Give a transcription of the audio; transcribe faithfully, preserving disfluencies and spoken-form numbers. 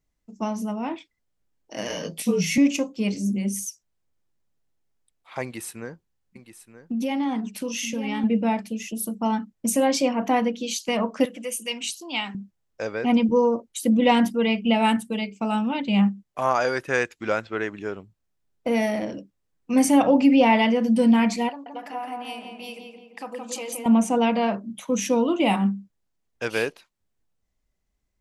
fazla var. Ee, turşuyu çok yeriz biz. Hangisini? Genel turşu yani biber turşusu falan. Mesela şey Hatay'daki işte o kır pidesi demiştin ya. Evet. Hani bu işte Bülent börek, Levent börek falan var ya. Aa, evet evet, Bülent böreği biliyorum. Ee, Mesela o gibi yerlerde ya da dönercilerde mutlaka hani bir kabın içerisinde masalarda turşu olur ya. Evet.